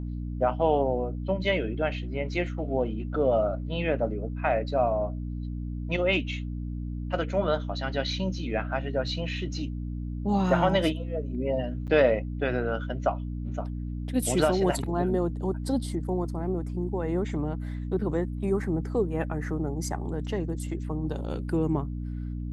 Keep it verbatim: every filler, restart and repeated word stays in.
然后中间有一段时间接触过一个音乐的流派叫 New Age， 它的中文好像叫新纪元还是叫新世纪。哇！然后那个音乐里面，对对对对，很早很早。这个曲风我从来没有，我这个曲风我从来没有听过。有什么有特别有什么特别耳熟能详的这个曲风的歌吗？